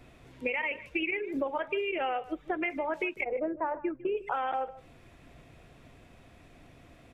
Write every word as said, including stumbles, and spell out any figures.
मेरा एक्सपीरियंस बहुत ही उस समय बहुत ही टेरिबल था, क्योंकि